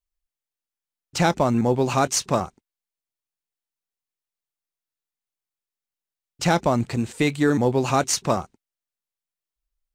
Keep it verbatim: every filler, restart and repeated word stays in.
Tap on mobile hotspot. Tap on Configure mobile hotspot.